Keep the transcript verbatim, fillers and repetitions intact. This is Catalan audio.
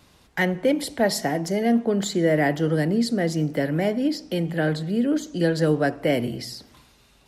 En temps passats eren considerats organismes intermedis entre els virus i els eubacteris.